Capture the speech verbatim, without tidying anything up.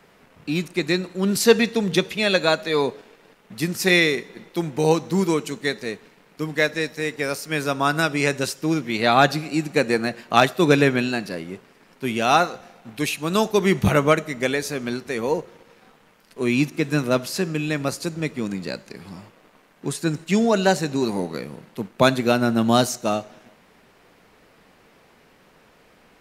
ईद के दिन उनसे भी तुम जफ्फियाँ लगाते हो जिनसे तुम बहुत दूर हो चुके थे। तुम कहते थे कि रस्म ज़माना भी है, दस्तूर भी है, आज ईद का दिन है, आज तो गले मिलना चाहिए। तो यार दुश्मनों को भी भर भर के गले से मिलते हो, तो ईद के दिन रब से मिलने मस्जिद में क्यों नहीं जाते हो? उस दिन क्यों अल्लाह से दूर हो गए हो? तो पंज गाना नमाज का